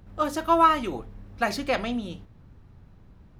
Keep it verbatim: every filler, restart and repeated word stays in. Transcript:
เออฉันก็ว่าอยู่รายชื่อแกไม่มี